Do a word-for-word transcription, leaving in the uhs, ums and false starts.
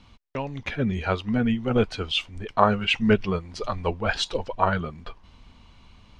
John Kenny has many relatives from the Irish Midlands and the west of Ireland.